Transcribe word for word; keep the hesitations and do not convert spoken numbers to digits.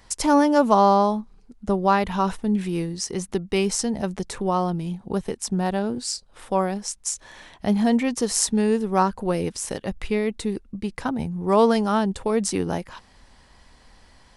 Telling of all the wide Hoffman views is the basin of the Tuolumne, with its meadows, forests, and hundreds of smooth rock waves that appeared to be coming, rolling on towards you like